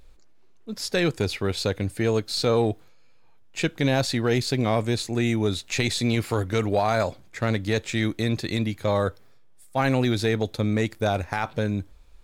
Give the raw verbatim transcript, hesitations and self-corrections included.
Let's stay with this for a second, Felix. So Chip Ganassi Racing obviously was chasing you for a good while, trying to get you into IndyCar. Finally was able to make that happen.